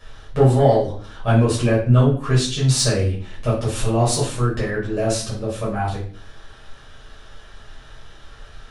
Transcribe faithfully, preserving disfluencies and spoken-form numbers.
Above all, I must let no Christian say that the philosopher dared less than the fanatic.